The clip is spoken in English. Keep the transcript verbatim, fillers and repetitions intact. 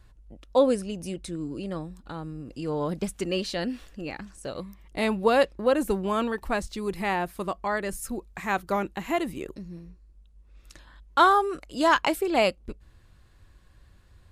always leads you to, you know, um, your destination. Yeah. So. And what what is the one request you would have for the artists who have gone ahead of you? Mm-hmm. Um. Yeah, I feel like